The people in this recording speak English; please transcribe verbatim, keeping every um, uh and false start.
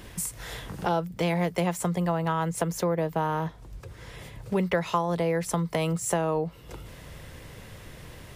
of there they have something going on, some sort of uh winter holiday or something. So